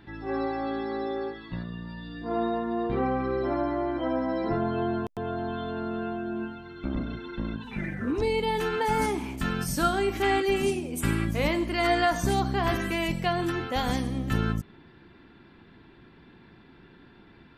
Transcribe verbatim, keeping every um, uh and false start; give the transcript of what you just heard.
Mírenme, soy feliz entre las hojas que cantan.